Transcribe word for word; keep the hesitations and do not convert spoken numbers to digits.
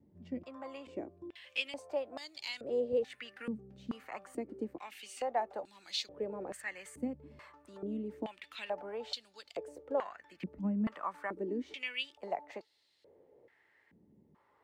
in Malaysia. In a statement, M A H B Group Chief Executive Officer Datuk Muhammad Shukri Muhammad Saleh said the newly formed collaboration would explore the deployment of revolutionary electric